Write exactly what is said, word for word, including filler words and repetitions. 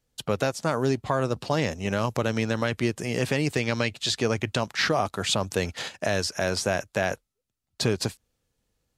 but that's not really part of the plan, you know. But I mean, there might be, if anything, I might just get like a dump truck or something as as that that to to